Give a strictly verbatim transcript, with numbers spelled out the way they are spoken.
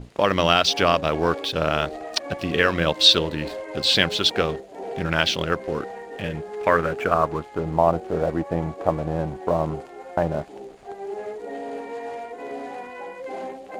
Part of my last job, I worked uh, at the airmail facility at the San Francisco International Airport, and part of that job was to monitor everything coming in from China.